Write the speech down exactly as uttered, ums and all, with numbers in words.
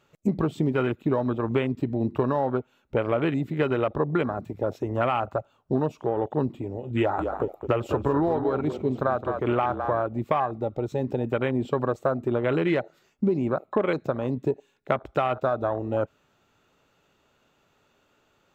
in prossimità del chilometro venti punto nove per la verifica della problematica segnalata, uno scolo continuo di acque. Dal sopralluogo è riscontrato che l'acqua di falda presente nei terreni sovrastanti la galleria veniva correttamente captata da un